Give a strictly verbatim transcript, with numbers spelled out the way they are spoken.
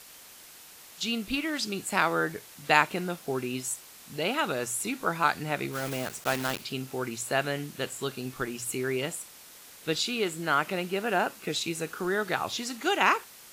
Jean Peters meets Howard back in the forties. They have a super hot and heavy romance by nineteen forty-seven that's looking pretty serious. But she is not going to give it up because she's a career gal. She's a good actress.